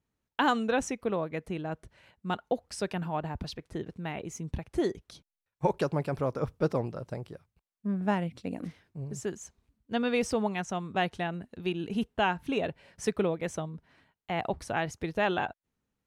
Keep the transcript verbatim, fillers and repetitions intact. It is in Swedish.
andra psykologer till att man också kan ha det här perspektivet med i sin praktik. Och att man kan prata öppet om det, tänker jag. Mm, verkligen. Mm. Precis. Nej, men vi är så många som verkligen vill hitta fler psykologer som eh, också är spirituella.